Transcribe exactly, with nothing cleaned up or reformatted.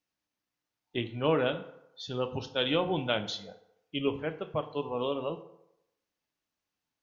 Ignora si la posterior abundància i l'oferta pertorbadora del